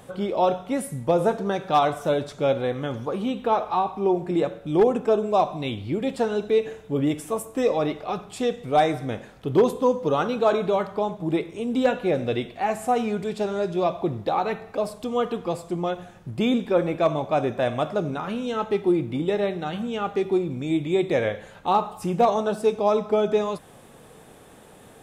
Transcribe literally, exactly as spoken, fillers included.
की और किस बजट में कार सर्च कर रहे हैं, मैं वही कार आप लोगों के लिए अपलोड करूंगा अपने यूट्यूब चैनल पे, वो भी एक सस्ते और एक अच्छे प्राइस में। तो दोस्तों पुरानी गाड़ी डॉट कॉम पूरे इंडिया के अंदर एक ऐसा यूट्यूब चैनल है जो आपको direct customer to customer deal करने का मौका देता है। मतलब ना ही यहाँ पे कोई डीलर है, ना ही यहाँ पे कोई मीडिएटर है, आप सीधा ऑनर से कॉल करते हैं